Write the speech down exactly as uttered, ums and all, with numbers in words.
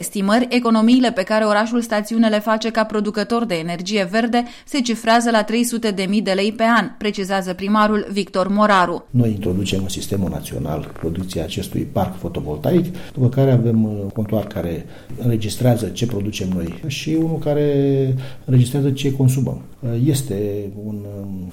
Estimări, economiile pe care orașul Stațiune le face ca producător de energie verde se cifrează la trei sute de mii de lei pe an, precizează primarul Victor Moraru. Noi introducem în sistemul național producția acestui parc fotovoltaic, după care avem un contoar care înregistrează ce producem noi și unul care înregistrează ce consumăm. Este un